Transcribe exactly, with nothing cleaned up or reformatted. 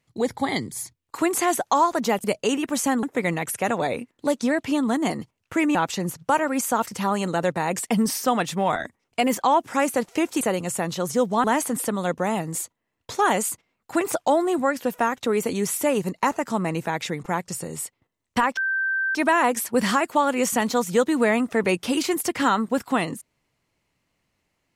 with Quince. Quince has all the jet to eighty percent for your next getaway, like European linen, premium options, buttery soft Italian leather bags, and so much more. And is all priced at fifty setting essentials you'll want less than similar brands. Plus, Quince only works with factories that use safe and ethical manufacturing practices. Pack your bags with high-quality essentials you'll be wearing for vacations to come with Quince.